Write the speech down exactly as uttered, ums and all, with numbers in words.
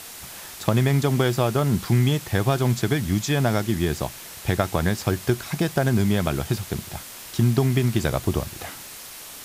전임 행정부에서 하던 북미 대화 정책을 유지해 나가기 위해서 백악관을 설득하겠다는 의미의 말로 해석됩니다. 김동빈 기자가 보도합니다.